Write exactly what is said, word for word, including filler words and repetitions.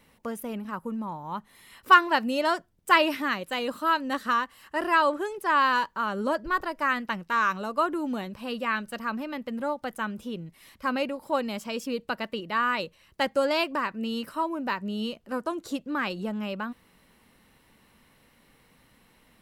เปอร์เซ็นต์ค่ะคุณหมอฟังแบบนี้แล้วใจหายใจคว่ำนะคะเราเพิ่งจะลดมาตรการต่างๆแล้วก็ดูเหมือนพยายามจะทำให้มันเป็นโรคประจำถิ่นทำให้ทุกคนเนี่ยใช้ชีวิตปกติได้แต่ตัวเลขแบบนี้ข้อมูลแบบนี้เราต้องคิดใหม่ยังไงบ้าง